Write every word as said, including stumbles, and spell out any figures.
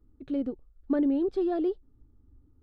లేదు. మనమేం చెయ్యాలి?